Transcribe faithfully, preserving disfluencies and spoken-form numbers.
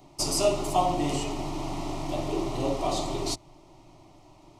This is a foundation that will help us to